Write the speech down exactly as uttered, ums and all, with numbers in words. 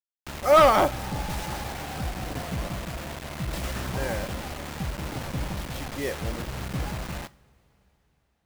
Ah! There. What you get, woman?